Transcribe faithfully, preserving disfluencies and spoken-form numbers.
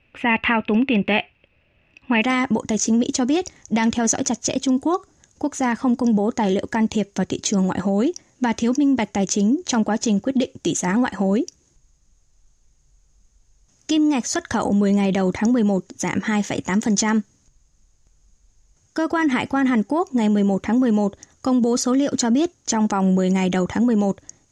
ra thao túng tiền tệ. Ngoài ra, Bộ Tài chính Mỹ cho biết đang theo dõi chặt chẽ Trung Quốc, quốc gia không công bố tài liệu can thiệp vào thị trường ngoại hối và thiếu minh bạch tài chính trong quá trình quyết định tỷ giá ngoại hối. Kim ngạch xuất khẩu mười ngày đầu tháng mười một giảm hai phẩy tám phần trăm. Cơ quan Hải quan Hàn Quốc ngày mười một tháng mười một công bố số liệu cho biết trong vòng mười ngày đầu tháng mười một,